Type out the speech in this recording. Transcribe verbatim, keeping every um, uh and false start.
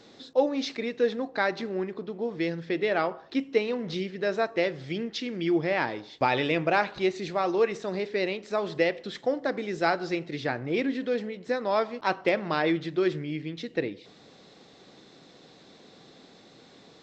ou inscritas no C A D único do governo federal que tenham dívidas até vinte mil reais. Vale lembrar que esses valores são referentes aos débitos contabilizados entre janeiro de dois mil e dezenove até maio de dois mil e vinte e três.